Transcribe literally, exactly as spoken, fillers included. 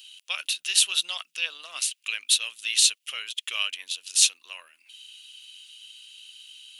But this was not their last glimpse of the supposed guardians of the Saint Laurent.